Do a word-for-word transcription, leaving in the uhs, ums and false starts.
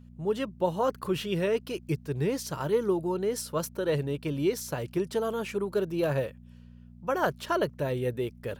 मुझे बहुत खुशी है कि इतने सारे लोगों ने स्वस्थ रहने के लिए साइकिल चलाना शुरू कर दिया है। बड़ा अच्छा लगता है यह देख कर।